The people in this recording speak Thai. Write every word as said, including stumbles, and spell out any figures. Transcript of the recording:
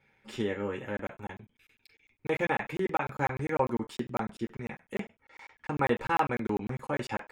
เคเลยอะไรแบบนั้นในขณะที่บางครั้งที่เราดูคลิปบางคลิปเนี่ยเอ๊ะทำไมภาพมันดูไม่ค่อยชัด